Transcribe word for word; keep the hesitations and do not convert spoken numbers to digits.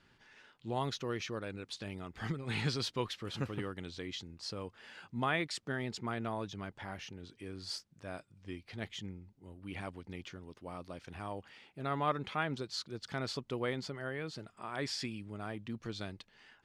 Long story short, I ended up staying on permanently as a spokesperson for the organization. So my experience, my knowledge, and my passion is, is that the connection we have with nature and with wildlife, and how in our modern times it's, it's kind of slipped away in some areas. And I see when I do present